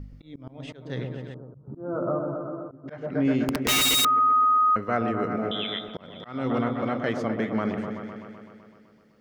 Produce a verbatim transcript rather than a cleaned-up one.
How much your take? Yeah, um, definitely I value it more. I know when I when I pay some big money for